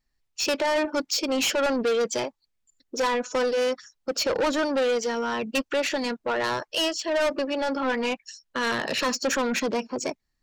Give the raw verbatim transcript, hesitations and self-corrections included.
সেটার হচ্ছে নিঃসরণ বেড়ে যায়, যার ফলে হচ্ছে ওজন বেড়ে যাওয়া, ডিপ্রেশনে পড়া, এছাড়াও বিভিন্ন ধরনের আহ স্বাস্থ্য সমস্যা দেখা যায়।